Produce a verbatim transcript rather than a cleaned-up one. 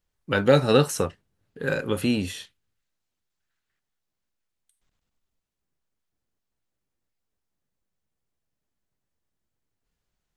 ما البلد هتخسر. آه، مفيش.